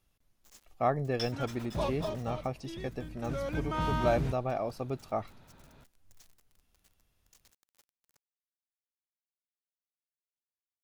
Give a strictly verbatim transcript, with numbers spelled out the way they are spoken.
Fragen der Rentabilität und Nachhaltigkeit der Finanzprodukte bleiben dabei außer Betracht.